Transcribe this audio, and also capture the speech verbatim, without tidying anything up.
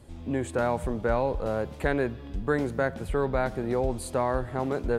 New style from Bell. Uh, it kind of brings back the throwback of the old Star helmet that